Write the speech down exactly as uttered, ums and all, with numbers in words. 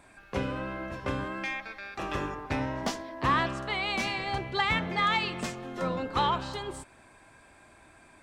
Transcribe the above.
I've spent black nights throwing cautions.